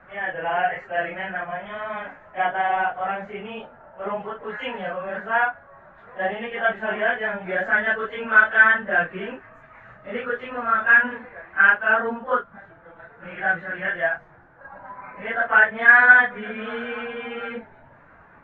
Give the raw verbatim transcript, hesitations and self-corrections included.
Ini adalah eksperimen, namanya kata orang sini rumput kucing ya pemirsa. Dan ini kita bisa lihat yang biasanya kucing makan daging, ini kucing memakan akar rumput. Ini kita bisa lihat ya. Ini tepatnya di